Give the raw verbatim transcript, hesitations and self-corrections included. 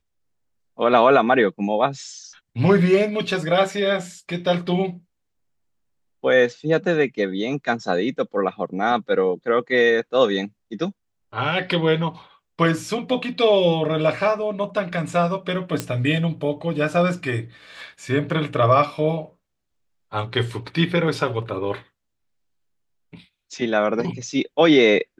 Hola, hola Mario, ¿cómo vas? Muy bien, muchas gracias. ¿Qué tal tú? Pues fíjate de que bien cansadito por la jornada, pero creo que todo bien. ¿Y tú? Ah, qué bueno. Pues un poquito relajado, no tan cansado, pero pues también un poco. Ya sabes que siempre el trabajo, aunque fructífero, es agotador. Sí, la verdad es que sí. Oye,